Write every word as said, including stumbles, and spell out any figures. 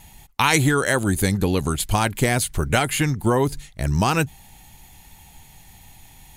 I Hear Everything delivers podcast production, growth, and monetization.